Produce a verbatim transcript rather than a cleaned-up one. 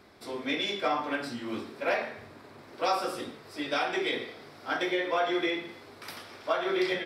So many components used, correct? Processing. See the AND gate. AND gate, what you did? What you did in